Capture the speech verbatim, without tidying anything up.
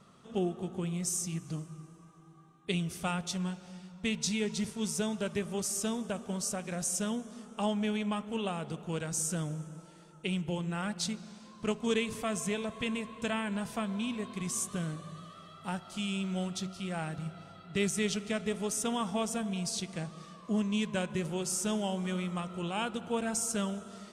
pouco conhecido. Em Fátima, pedi a difusão da devoção da consagração ao meu Imaculado Coração. Em Bonatti, procurei fazê-la penetrar na família cristã. Aqui em Monte Chiari, desejo que a devoção à rosa mística, unida à devoção ao meu Imaculado Coração,